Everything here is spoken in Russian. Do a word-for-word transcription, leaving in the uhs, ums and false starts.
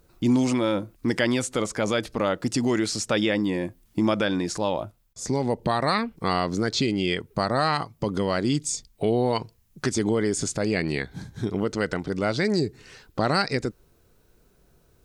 И нужно наконец-то рассказать про категорию состояния и модальные слова. Слово «пора» а, в значении «пора поговорить о категории состояния». Вот в этом предложении «пора» — это